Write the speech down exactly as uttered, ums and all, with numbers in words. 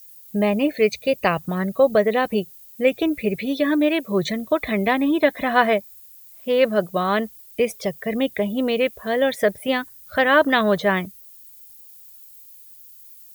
मैंने फ्रिज के तापमान को बदला भी, लेकिन फिर भी यह मेरे भोजन को ठंडा नहीं रख रहा है। हे भगवान, इस चक्कर में कहीं मेरे फल और सब्जियां खराब ना हो जाएं।